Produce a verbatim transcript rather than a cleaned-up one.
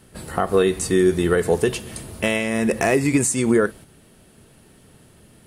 properly to the right voltage. And as you can see, we are